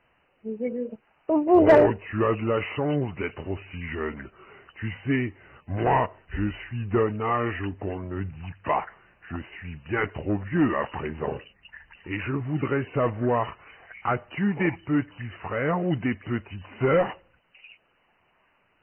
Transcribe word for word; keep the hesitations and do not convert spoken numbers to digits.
Oh, tu as de la chance d'être aussi jeune. Tu sais, moi, je suis d'un âge qu'on ne dit pas. Je suis bien trop vieux à présent. Et je voudrais savoir, as-tu des petits frères ou des petites sœurs ?